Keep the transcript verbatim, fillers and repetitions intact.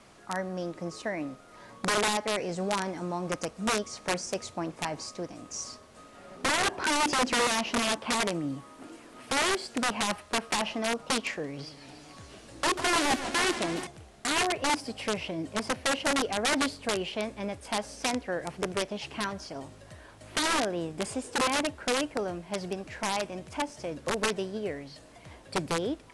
our main concern. The latter is one among the techniques for six point five students. Royal Pines International Academy. First, we have professional teachers. Equally important, our institution is officially a registration and a test center of the British Council. Finally, the systematic curriculum has been tried and tested over the years. To date,